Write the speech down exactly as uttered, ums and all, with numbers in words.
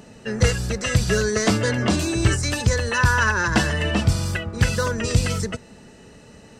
And if you do, you'll live an easier life. You don't need to be